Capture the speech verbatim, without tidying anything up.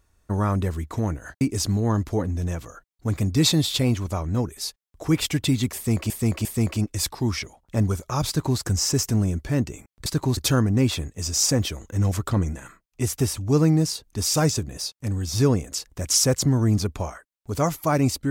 around every corner is more important than ever. When conditions change without notice, quick strategic thinking, thinking, thinking is crucial. And with obstacles consistently impending, obstacles determination is essential in overcoming them. It's this willingness, decisiveness, and resilience that sets Marines apart. With our fighting spirit,